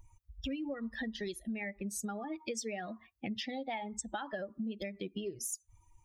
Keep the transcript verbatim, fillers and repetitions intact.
Three warm countries, American Samoa, Israel, and Trinidad and Tobago, made their debuts.